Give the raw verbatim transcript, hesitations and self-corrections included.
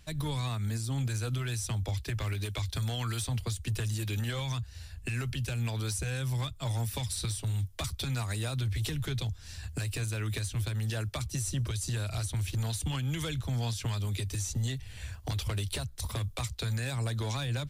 Agora, maison des adolescents portée par le département, le centre hospitalier de Niort, l'hôpital Nord-de-Sèvres renforce son partenariat depuis quelques temps. La caisse d'allocation familiale participe aussi à son financement. Une nouvelle convention a donc été signée entre les quatre partenaires, l'Agora et la